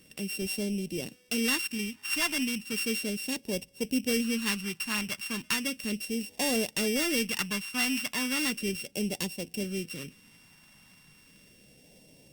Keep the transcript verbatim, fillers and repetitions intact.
and social media. And lastly, share the need for social support for people who have returned from other countries or are worried about friends or relatives in the affected region.